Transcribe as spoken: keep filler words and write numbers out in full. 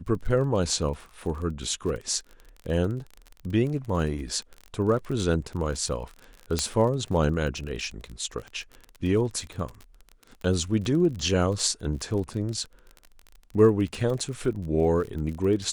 to prepare myself for her disgrace, and, being at my ease, to represent to myself, as far as my imagination can stretch, the ill to come, as we do at jousts and tiltings, where we counterfeit war in the greatest